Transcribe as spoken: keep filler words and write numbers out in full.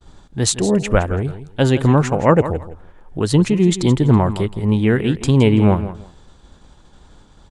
The storage battery, as a commercial article, was introduced into the market in the year eighteen eighty-one.